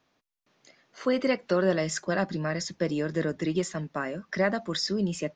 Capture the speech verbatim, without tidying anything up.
Fue director de la Escuela Primaria Superior de Rodríguez Sampaio, creada por su iniciativa.